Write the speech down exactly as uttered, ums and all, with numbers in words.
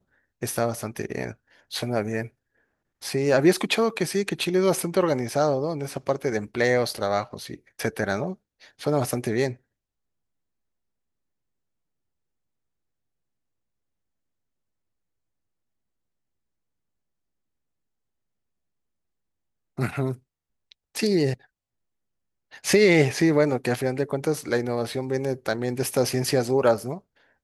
Está bastante bien, suena bien. Sí, había escuchado que sí, que Chile es bastante organizado, ¿no? En esa parte de empleos, trabajos y etcétera, ¿no? Suena bastante bien. Ujú. Sí, sí, sí, bueno, que a final de cuentas la innovación viene también de estas ciencias duras, ¿no?